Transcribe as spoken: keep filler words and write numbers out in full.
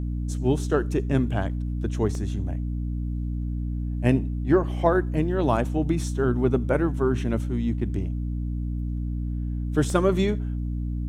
will start to impact the choices you make. And your heart and your life will be stirred with a better version of who you could be. For some of you,